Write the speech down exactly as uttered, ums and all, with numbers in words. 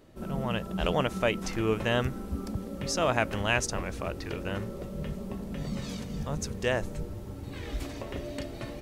I don't want to. I don't want to fight two of them. You saw what happened last time I fought two of them. Lots of death.